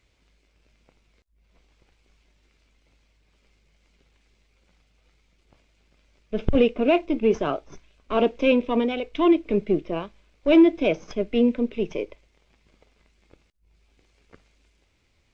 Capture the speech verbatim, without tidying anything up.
The fully corrected results are obtained from an electronic computer when the tests have been completed.